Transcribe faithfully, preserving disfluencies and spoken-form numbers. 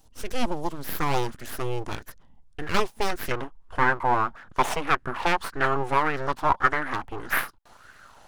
She gave a little sigh after saying that, and I fancied, poor girl, that she had perhaps known very little other happiness.